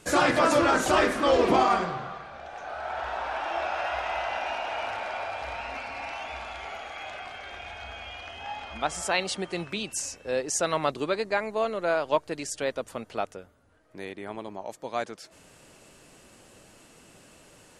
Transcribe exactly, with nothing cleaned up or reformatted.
Cyphers oder Seifenopern! Was ist eigentlich mit den Beats? Äh, ist da nochmal drüber gegangen worden oder rockt er die straight up von Platte? Nee, die haben wir nochmal aufbereitet.